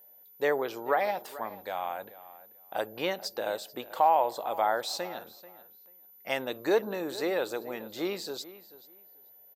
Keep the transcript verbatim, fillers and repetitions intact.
There was wrath from God against us because of our sin. And the good news is that when Jesus